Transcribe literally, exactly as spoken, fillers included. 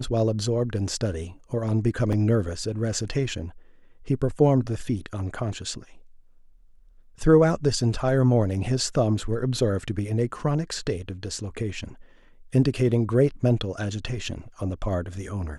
while absorbed in study or on becoming nervous at recitation, he performed the feat unconsciously. Throughout this entire morning his thumbs were observed to be in a chronic state of dislocation, indicating great mental agitation on the part of the owner.